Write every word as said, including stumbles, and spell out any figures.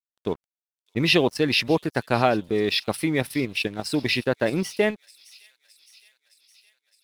טוב. למי שרוצה לשבות את הקהל בשקפים יפים שנעשו בשיטת האינסטנט,